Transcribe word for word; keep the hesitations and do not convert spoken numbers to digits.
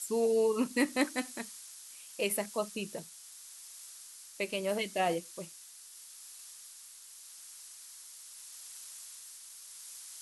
Azul, esas cositas, pequeños detalles, pues.